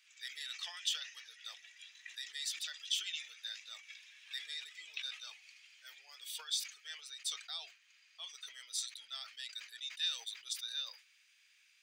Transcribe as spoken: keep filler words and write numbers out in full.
They made a contract with the devil. They made some type of treaty with that devil. They made an agreement with that devil. And one of the first commandments they took out of the commandments is do not make any deals with Mister L.